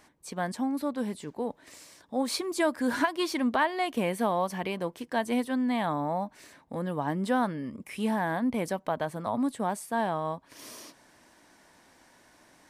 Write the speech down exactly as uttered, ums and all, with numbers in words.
집안 청소도 해주고 어, 심지어 그 하기 싫은 빨래 개서 자리에 넣기까지 해줬네요. 오늘 완전 귀한 대접받아서 너무 좋았어요.